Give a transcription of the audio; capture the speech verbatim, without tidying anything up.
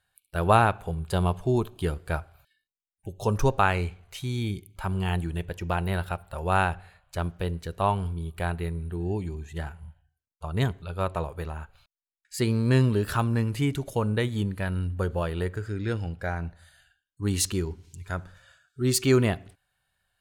แต่ว่าผมจะมาพูดเกี่ยวกับบุคคลทั่วไปที่ทำงานอยู่ในปัจจุบันนี่แหละครับแต่ว่าจำเป็นจะต้องมีการเรียนรู้อยู่อย่างต่อเนื่องแล้วก็ตลอดเวลาสิ่งหนึ่งหรือคำหนึ่งที่ทุกคนได้ยินกันบ่อยๆเลยก็คือเรื่องของการ reskill นะครับ reskill เนี่ย